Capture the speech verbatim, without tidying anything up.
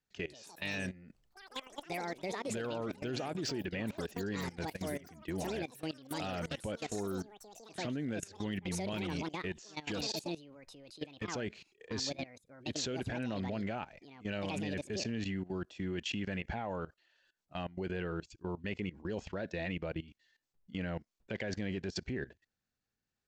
case. And there are there's obviously, there are, there's obviously a demand for Ethereum and the things that you can do on it. Uh, but for something that's going to be money, it's just it's like it's, it's so dependent on one guy. You know, I mean, if, as soon as you were to achieve any power um, with it, or or make any real threat to anybody, you know, that guy's going to get disappeared.